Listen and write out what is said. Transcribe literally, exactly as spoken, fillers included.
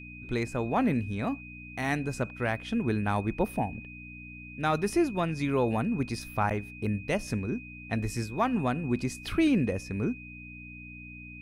Place a one in here and the subtraction will now be performed. Now this is one zero one, which is five in decimal, and this is one one, which is three in decimal.